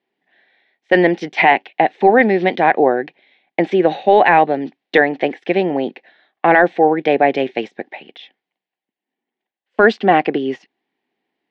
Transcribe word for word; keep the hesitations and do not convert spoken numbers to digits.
Send them to tech at forward movement dot org and see the whole album during Thanksgiving week on our Forward Day by Day Facebook page. First Maccabees